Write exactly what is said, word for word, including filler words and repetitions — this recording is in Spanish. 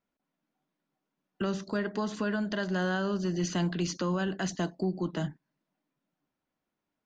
Los cuerpos fueron trasladados desde San Cristóbal hasta Cúcuta.